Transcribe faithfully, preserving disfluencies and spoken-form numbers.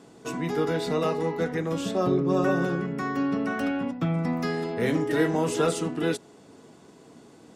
Vítores a la roca que nos salva, entremos a su presencia.